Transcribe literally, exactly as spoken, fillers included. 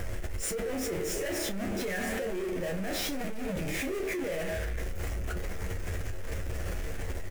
C'est dans cette station qu'est installée la machinerie du funiculaire.